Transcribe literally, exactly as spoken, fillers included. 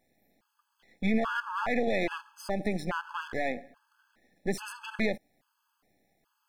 You know right away something's not right. This is going to be a